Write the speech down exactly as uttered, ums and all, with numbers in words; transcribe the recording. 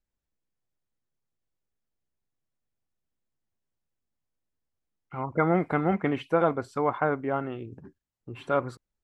هو كان ممكن كان ممكن يشتغل، بس هو حابب يعني يشتغل في